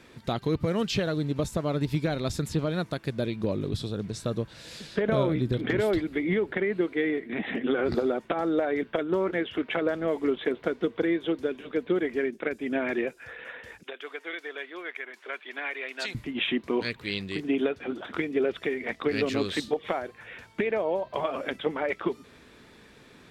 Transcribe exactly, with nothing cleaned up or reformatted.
attacco, che poi non c'era, quindi bastava ratificare l'assenza di fallo in attacco e dare il gol. Questo sarebbe stato però, uh, però il, io credo che la, la, la palla, il pallone su Çalhanoğlu sia stato preso dal giocatore che era entrato in area, dal giocatore della Juve che era entrato in area in sì. anticipo, e quindi, quindi, la, quindi la, quello non si può fare, però oh, insomma ecco,